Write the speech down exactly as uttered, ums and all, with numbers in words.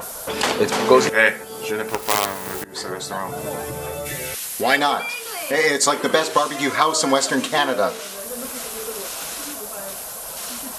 It's goes. Hey, je ne peux pas review ce restaurant. Why not? Hey, it's like the best barbecue house in Western Canada.